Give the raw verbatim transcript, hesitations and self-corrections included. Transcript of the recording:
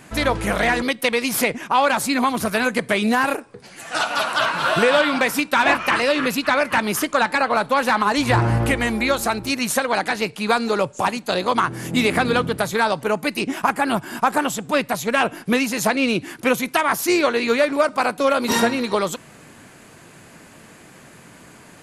que realmente me dice, ahora sí nos vamos a tener que peinar. Le doy un besito a Berta, le doy un besito a Berta, me seco la cara con la toalla amarilla que me envió Santini y salgo a la calle esquivando los palitos de goma y dejando el auto estacionado. Pero Peti, acá no, acá no se puede estacionar, me dice Zanini. Pero si está vacío, le digo, y hay lugar para todo. Me dice Zanini con los...